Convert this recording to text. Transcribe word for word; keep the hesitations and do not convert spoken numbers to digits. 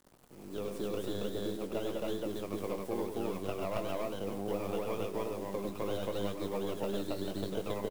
Yo siempre que yo caí, caí, también me solo fuego, fuego, ya vale, vale, bueno, recuerdo, recuerdo, con todos mis colegas aquí, volví a salir, y